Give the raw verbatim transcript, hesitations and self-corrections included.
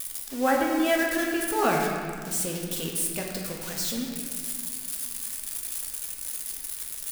Why didn't he ever come before? was Sadie Kate's skeptical question.